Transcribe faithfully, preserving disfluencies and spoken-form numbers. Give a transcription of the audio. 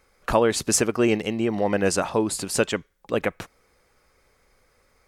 color, specifically an Indian woman as a host of such a like a